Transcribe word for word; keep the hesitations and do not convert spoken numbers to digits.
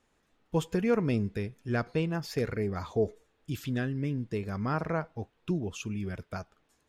Posteriormente la pena se rebajó y finalmente Gamarra obtuvo su libertad.